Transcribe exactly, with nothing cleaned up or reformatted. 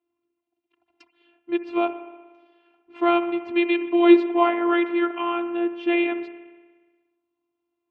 Mitzvah from the Tamimian Boys Choir right here on the J M's